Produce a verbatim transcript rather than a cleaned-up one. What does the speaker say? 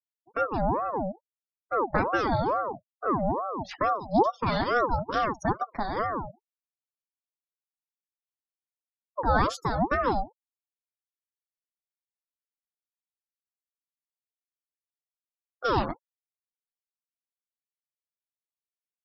Gostam? É.